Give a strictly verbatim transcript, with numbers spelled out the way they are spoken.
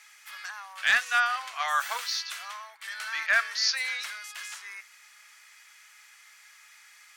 And now, our host, the M C,